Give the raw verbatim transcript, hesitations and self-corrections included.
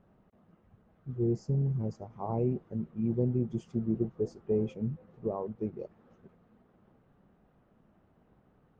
Racing has a high and evenly distributed precipitation throughout the year.